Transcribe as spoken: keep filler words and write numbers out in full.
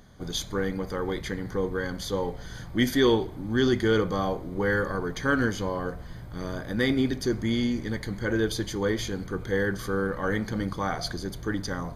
with the spring with our weight training program. So we feel really good about where our returners are, uh, and they needed to be in a competitive situation prepared for our incoming class because it's pretty talented.